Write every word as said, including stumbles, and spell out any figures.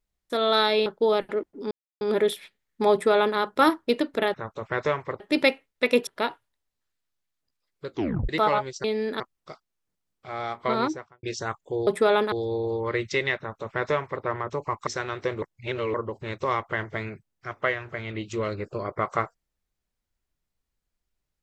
Selain aku harus, harus mau jualan apa, itu berarti Nah, kakak itu yang per- pack- package Kak. betul. Jadi kalau misalkan Pakein kakak, eh, kalau apa? misalkan bisa aku, Mau jualan aku apa? rinciin ya Kak, itu yang pertama tuh kakak bisa nentuin dulu, ini dulu produknya itu apa yang pengen apa yang pengen dijual gitu. Apakah